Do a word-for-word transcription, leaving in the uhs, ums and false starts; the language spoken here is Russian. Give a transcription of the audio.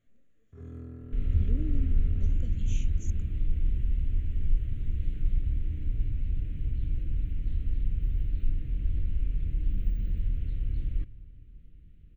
Люнин, Благовещенск.